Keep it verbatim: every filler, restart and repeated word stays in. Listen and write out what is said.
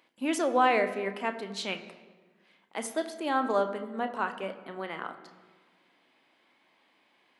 Here's a wire for your Captain Schenk. I slipped the envelope into my pocket and went out.